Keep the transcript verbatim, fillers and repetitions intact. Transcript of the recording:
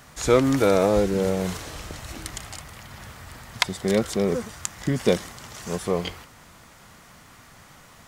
Sølv, det er eh, hvis jeg skal gjette, så er det puter. Altså